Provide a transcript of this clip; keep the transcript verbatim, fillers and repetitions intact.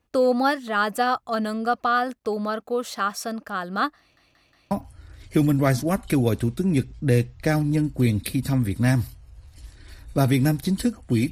Tomar Raja Anangpal तोमरको शासनकालमा Human Rights Watch kêu gọi Thủ tướng Nhật đề cao nhân quyền khi thăm Việt Nam. Và Việt Nam chính thức ủy